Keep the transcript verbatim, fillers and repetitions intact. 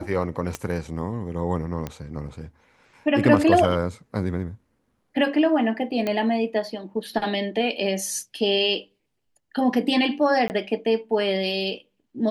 con estrés, ¿no? Pero bueno, no lo sé, no lo sé. ¿Y Pero qué creo más que lo, cosas? Ah, dime, dime. creo que lo bueno que tiene la meditación justamente es que como que tiene el poder de que te puede